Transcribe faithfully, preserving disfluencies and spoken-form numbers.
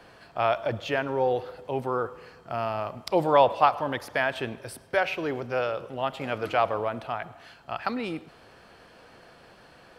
uh, a general over, uh, overall platform expansion, especially with the launching of the Java runtime. Uh, how many